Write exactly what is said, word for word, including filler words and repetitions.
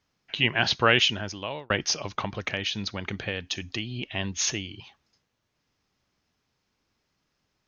Vacuum aspiration has lower rates of complications when compared to D and C.